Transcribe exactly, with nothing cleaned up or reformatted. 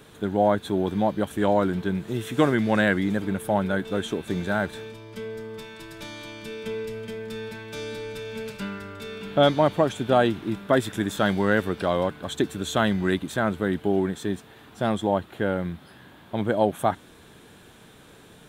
to the right, or they might be off the island, and if you've got them in one area, you're never going to find those, those sort of things out. Um, my approach today is basically the same wherever I go. I, I stick to the same rig. It sounds very boring. It says, sounds like um, I'm a bit old-fashioned.